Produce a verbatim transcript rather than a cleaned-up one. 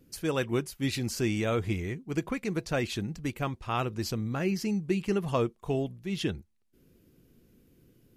It's Phil Edwards, Vision C E O here, with a quick invitation to become part of this amazing beacon of hope called Vision.